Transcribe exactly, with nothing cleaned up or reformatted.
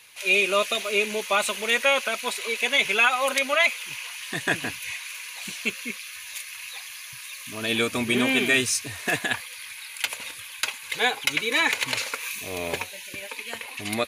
Iloto mo pasok mo dito tapos ikane hilaor ni mo re. Mo na ilutong binukid hmm. guys. Na, hindi na. Oh. Umot.